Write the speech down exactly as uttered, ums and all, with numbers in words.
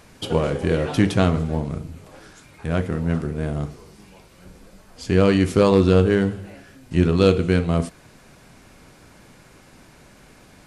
His wife, yeah, two-timing woman. Yeah, I can remember now. See all you fellas out here? You'd have loved to have been my